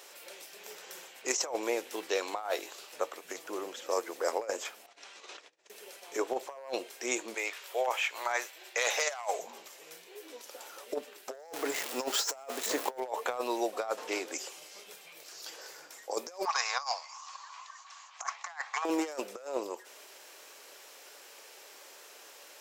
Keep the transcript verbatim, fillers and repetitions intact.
esse aumento do D E M A I da Prefeitura Municipal de Uberlândia, eu vou falar um termo meio forte, mas é real. O pobre não sabe se colocar no lugar dele. O Del Leão tá cagando e andando